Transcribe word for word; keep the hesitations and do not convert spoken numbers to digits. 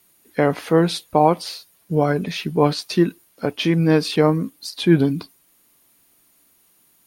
Her first parts while she was still a gymnasium student.